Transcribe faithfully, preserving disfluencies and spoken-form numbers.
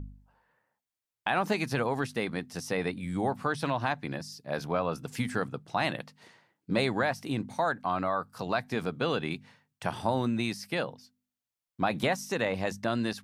I don't think it's an overstatement to say that your personal happiness, as well as the future of the planet, may rest in part on our collective ability to hone these skills. My guest today has done this